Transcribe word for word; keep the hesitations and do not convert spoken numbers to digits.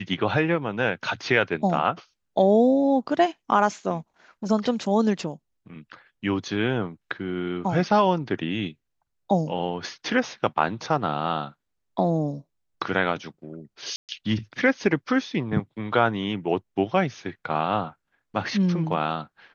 이거 하려면은 같이 해야 어, 된다. 어, 그래? 음, 알았어. 우선 좀 조언을 줘. 음. 요즘 그 어, 회사원들이 어, 어, 스트레스가 많잖아. 어. 그래가지고 이 스트레스를 풀 수 있는 공간이 뭐, 뭐가 있을까 막 싶은 음, 거야.